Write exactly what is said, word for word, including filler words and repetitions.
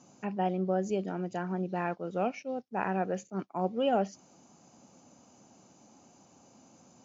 اولین بازی جام جهانی برگزار شد و عربستان آبروی آسیا